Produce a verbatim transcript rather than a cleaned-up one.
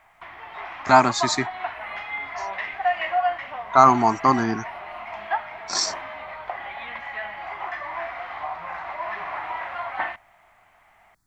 Claro, sí, sí. Claro, un montón de dinero.